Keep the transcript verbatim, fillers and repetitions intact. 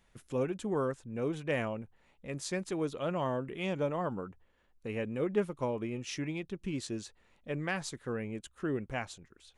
It floated to Earth, nose down, and since it was unarmed and unarmored, they had no difficulty in shooting it to pieces and massacring its crew and passengers.